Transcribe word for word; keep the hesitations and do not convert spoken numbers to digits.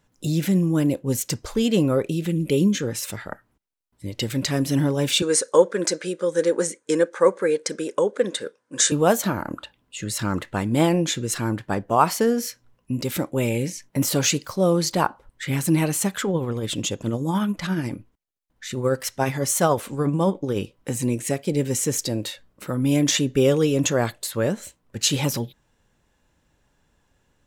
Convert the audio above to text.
even when it was depleting or even dangerous for her. And at different times in her life, she was open to people that it was inappropriate to be open to. And she was harmed. She was harmed by men. She was harmed by bosses in different ways. And so she closed up. She hasn't had a sexual relationship in a long time. She works by herself remotely as an executive assistant for a man she barely interacts with, but she has a